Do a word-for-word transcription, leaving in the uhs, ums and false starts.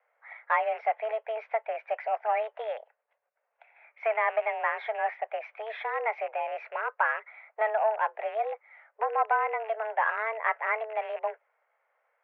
Ayon sa Philippine Statistics Authority. Sinabi ng National Statistician na si Dennis Mapa na noong Abril, bumaba ng limang daan at anim na libong